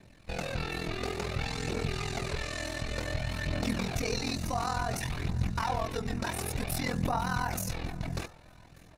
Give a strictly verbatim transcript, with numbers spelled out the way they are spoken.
Give me daily vlogs, I want them in my subscription box.